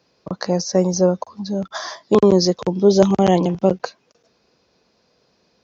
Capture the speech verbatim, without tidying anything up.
bakayasangiza abakunzi babo binyuze ku mbuga nkoranyambaga.